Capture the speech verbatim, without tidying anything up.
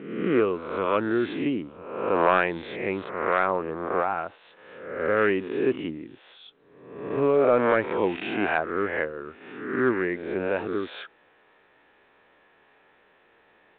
fields under sea, the lines paint brown in grass, buried cities. Put on my coat, she had her hair, earrings in the heather